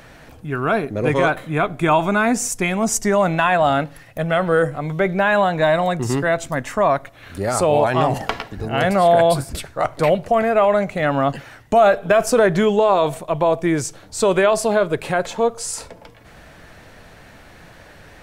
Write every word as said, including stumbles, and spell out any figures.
You're right. Metal they hook. got yep galvanized stainless steel and nylon. And remember, I'm a big nylon guy. I don't like mm-hmm. to scratch my truck. Yeah, so well, I know. Um, I like know. To scratch don't point it out on camera. But that's what I do love about these. So they also have the catch hooks.